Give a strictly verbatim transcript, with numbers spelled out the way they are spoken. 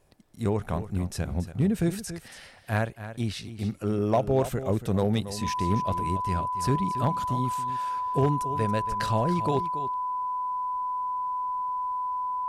Jahrgang neunzehnhundertneunundfünfzig. Er ist im Labor für autonome Systeme an der E T H Zürich aktiv. Und wenn man die K I geht